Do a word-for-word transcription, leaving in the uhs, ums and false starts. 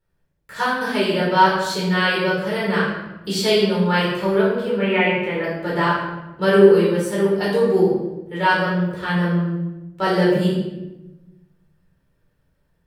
ꯈꯪ ꯍꯩꯔꯕ ꯁꯤꯟꯅꯥꯏꯕ ꯈꯔꯅ ꯏꯁꯩ ꯅꯣꯡꯃꯥꯏ ꯊꯧꯔꯝꯒꯤ ꯃꯌꯥꯏ ꯆꯜꯂꯛꯄꯗ ꯃꯔꯨ ꯑꯣꯏꯕ ꯁꯔꯨꯛ ꯑꯗꯨꯕꯨ ꯔꯥꯒꯝ ꯊꯥꯅꯝ ꯄꯜꯂꯚꯤ